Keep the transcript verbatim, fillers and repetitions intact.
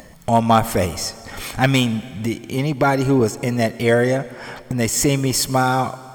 on my face. I mean, the, anybody who was in that area, when they see me smile,